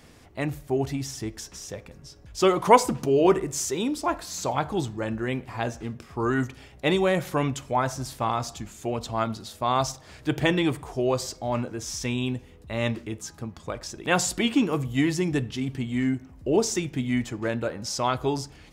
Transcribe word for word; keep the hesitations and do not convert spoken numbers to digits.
and forty-six seconds. So across the board, it seems like Cycle's rendering has improved anywhere from twice as fast to four times as fast, depending of course on the scene and its complexity. Now, speaking of using the G P U or C P U to render in Cycles,